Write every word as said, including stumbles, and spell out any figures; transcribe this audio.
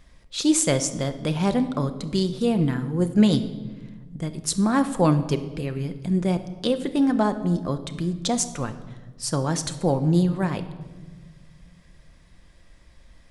She says that they hadn't ought to be here now with me, that it's my formative period and that everything about me ought to be just right, so as to form me right.